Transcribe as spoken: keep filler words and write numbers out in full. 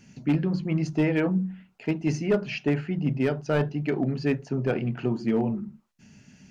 Das Bildungsministerium kritisiert Steffi die derzeitige Umsetzung der Inklusion.